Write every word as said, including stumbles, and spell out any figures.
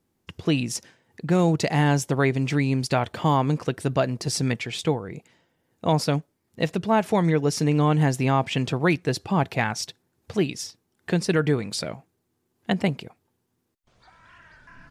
please go to as the raven dreams dot com and click the button to submit your story. Also, if the platform you're listening on has the option to rate this podcast, please consider doing so. And thank you.